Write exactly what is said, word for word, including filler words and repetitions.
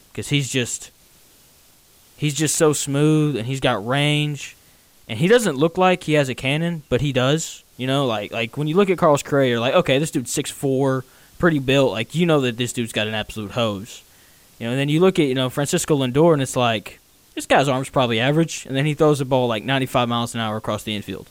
because he's just he's just so smooth, and he's got range, and he doesn't look like he has a cannon, but he does. You know, like like when you look at Carlos Correa, you're like, okay, this dude's six foot four, pretty built. Like, you know that this dude's got an absolute hose. You know, and then you look at, you know, Francisco Lindor, and it's like, this guy's arm's probably average, and then he throws the ball like ninety-five miles an hour across the infield.